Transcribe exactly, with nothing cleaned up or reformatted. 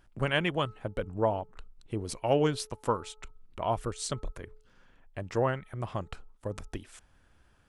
When anyone had been robbed, he was always the first to offer sympathy and join in the hunt for the thief.